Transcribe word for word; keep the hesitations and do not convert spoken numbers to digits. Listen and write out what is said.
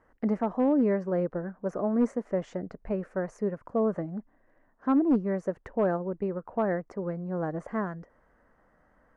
And if a whole year's labor was only sufficient to pay for a suit of clothing, how many years of toil would be required to win Yoletta's hand?